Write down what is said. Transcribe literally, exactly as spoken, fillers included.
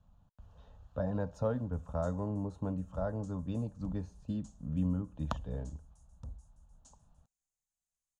Bei einer Zeugenbefragung muss man die Fragen so wenig suggestiv wie möglich stellen.